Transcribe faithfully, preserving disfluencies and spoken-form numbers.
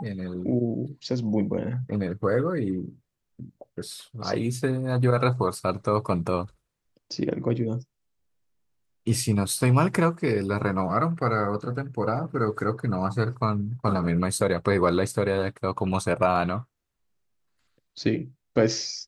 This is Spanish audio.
en el, Uh, esa es muy buena. en el juego y pues Sí, ahí se ayuda a reforzar todo con todo. sí, algo ayuda. Y si no estoy mal, creo que la renovaron para otra temporada, pero creo que no va a ser con, con la misma historia. Pues igual la historia ya quedó como cerrada, ¿no? Sí, pues